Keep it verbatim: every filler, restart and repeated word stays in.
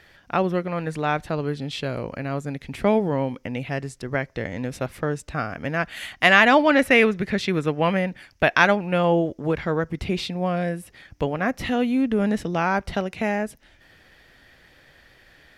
I was working on this live television show, and I was in the control room, and they had this director, and it was her first time. And I and I don't want to say it was because she was a woman, but I don't know what her reputation was. But when I tell you, during this live telecast,